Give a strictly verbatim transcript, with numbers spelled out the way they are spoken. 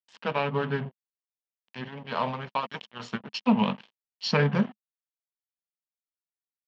kadar böyle derin bir anlam ifade etmiyor senin için ama şeyde